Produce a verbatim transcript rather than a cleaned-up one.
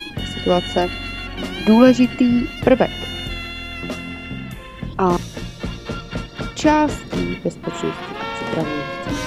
situace důležitý prvek. A částí bezpečnosti a připravenosti